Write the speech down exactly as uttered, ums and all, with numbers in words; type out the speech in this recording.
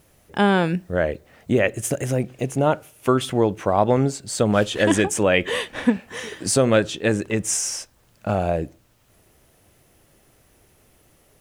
Um, right. Yeah, it's it's like it's not first world problems so much as it's like so much as it's uh,